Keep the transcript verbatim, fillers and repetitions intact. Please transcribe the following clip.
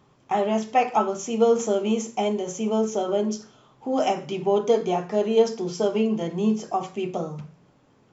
I respect our civil service and the civil servants who have devoted their careers to serving the needs of people